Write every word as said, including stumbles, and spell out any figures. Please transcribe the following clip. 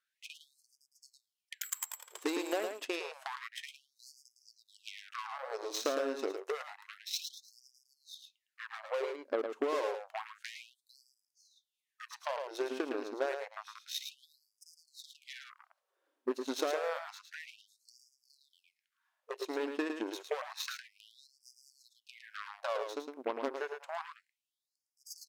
The nineteen forty-two are the size of weight of twelve. Its composition is magnificent. Its design is great. Its mintage is forty-seven thousand one hundred twenty.